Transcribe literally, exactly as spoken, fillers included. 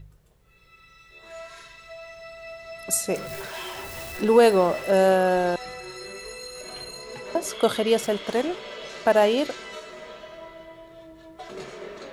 Sí. Luego, eh, ¿cogerías el tren para ir